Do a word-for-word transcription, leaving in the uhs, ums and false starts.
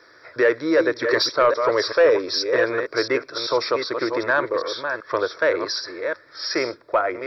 The idea that you can start from a face and predict social security numbers from the face seemed quite